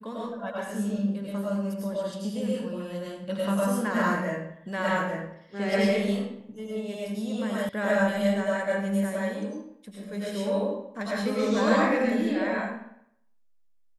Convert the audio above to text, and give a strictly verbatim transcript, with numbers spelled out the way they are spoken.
Contar, assim, eu não faço respostas de vergonha, né? Eu não faço nada, nada. Cheguei, vim aqui, mas pra me ajudar, a academia saiu, tipo, fechou. Acho que chegou na hora de já.